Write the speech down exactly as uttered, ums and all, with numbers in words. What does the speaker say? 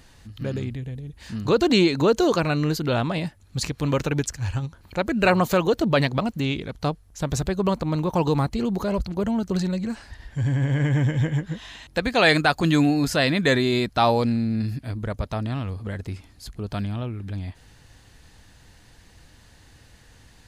Udah ada ide, udah ada ide. Hmm. Gue tuh di, gue tuh karena nulis udah lama ya, meskipun baru terbit sekarang. Tapi draft novel gue tuh banyak banget di laptop. Sampai-sampai gue bilang temen gue, kalau gue mati lu buka laptop gue dong, lu tulisin lagi lah. Tapi kalau yang tak kunjung usai ini dari tahun eh, berapa tahun yang lalu berarti? sepuluh tahun yang lalu lu bilang ya?